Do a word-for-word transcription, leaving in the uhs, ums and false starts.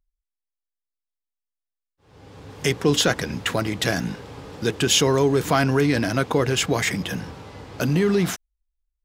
April second, twenty ten. The Tesoro Refinery in Anacortes, Washington. A nearly